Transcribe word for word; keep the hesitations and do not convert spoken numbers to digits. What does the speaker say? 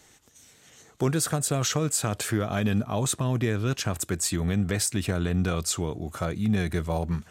Bundeskanzler Scholz hat für einen Ausbau der Wirtschaftsbeziehungen westlicher Länder zur Ukraine geworben.